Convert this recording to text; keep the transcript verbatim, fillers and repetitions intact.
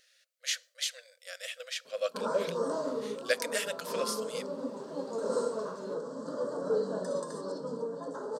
مش مش من يعني احنا مش بهذاك الميل، لكن احنا كفلسطينيين